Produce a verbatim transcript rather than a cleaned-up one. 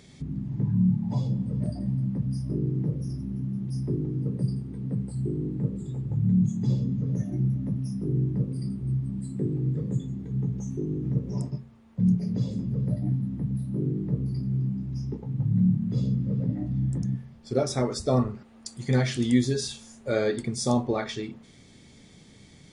So that's how it's done. You can actually use this, uh, you can sample actually